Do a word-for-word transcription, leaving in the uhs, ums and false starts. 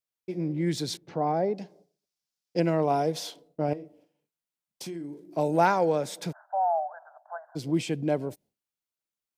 Satan uses pride in our lives, right, to allow us to fall into the places we should never fall.